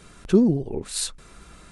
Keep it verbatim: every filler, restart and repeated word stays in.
tools.